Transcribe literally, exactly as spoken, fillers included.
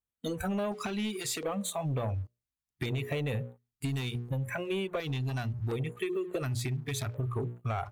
नोंथांनाव खालि एसेबां सम दं, बेनिखायनो दिनै नोंथांनि बायनो गोनां बयनिख्रुइबो गोनांसिन बेसादफोरखौ ला।